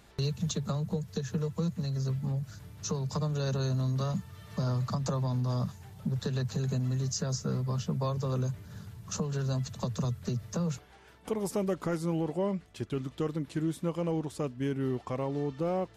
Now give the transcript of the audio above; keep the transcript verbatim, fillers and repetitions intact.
Экинчи Гонконгдо эле коюп, негизи бул ошол Кадамжай районунда контрабанда бүт эле келген милициясы башы бардыгы эле ошол жерден путка турат дейт да. Кыргызстанда казинолорго чет элдиктердин кирүүсүнө гана уруксат берүү каралууда.